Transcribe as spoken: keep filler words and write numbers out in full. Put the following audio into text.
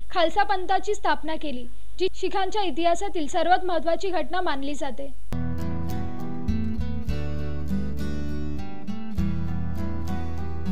खालसा पंथाची स्थापना केली, जी शिखांच्या इतिहासातील सर्वात महत्त्वाची घटना मानली जाते।